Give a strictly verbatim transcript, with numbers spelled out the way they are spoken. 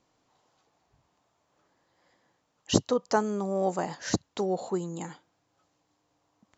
что то новое что хуйня